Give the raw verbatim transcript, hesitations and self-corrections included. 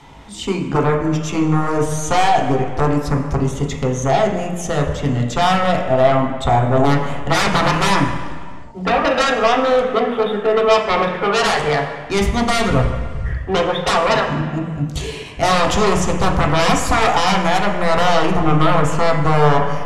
Ci graničím se direktoricom turističke zajednice općine Čarne, Reom Čarbanja. Reom, dobar dan. Dobar dan vama i svim slušateljima Pomorskog radija. Jesmo dobro? Nego šta, moram? Evo, čuje se to po glasu, a naravno, Reo, idemo malo sad do